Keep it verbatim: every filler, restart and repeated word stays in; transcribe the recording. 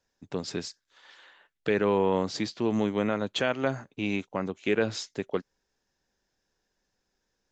Entonces, pero sí estuvo muy buena la charla y cuando quieras de cualquier